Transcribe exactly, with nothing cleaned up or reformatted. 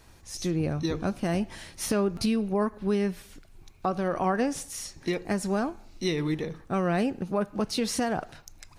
studio. Yep. Okay. So do you work with other artists yep. as well? Yeah, we do. All right. What What's your setup?